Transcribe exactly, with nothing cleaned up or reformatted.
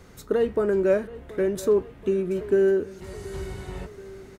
Subscribe பண்ணுங்க ட்ரெண்ட்ஸோ டிவிக்கு.